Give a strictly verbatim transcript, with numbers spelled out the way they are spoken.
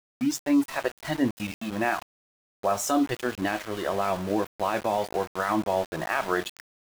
these things have a tendency to even out. While some pitchers naturally allow more fly balls or ground balls than average,